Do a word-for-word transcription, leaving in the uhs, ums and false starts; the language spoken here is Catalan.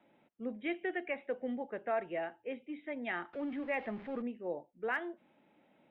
L'objecte d'aquesta convocatòria és dissenyar un joguet en formigó blanc.